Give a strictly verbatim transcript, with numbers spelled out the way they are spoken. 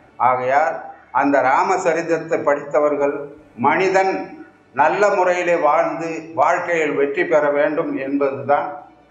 ஆகையால் அந்த ராமசரித்திரத்தை படித்தவர்கள் மனிதன் நல்ல முறையிலே வாழ்ந்து வாழ்க்கையில் வெற்றி பெற வேண்டும் என்பதுதான்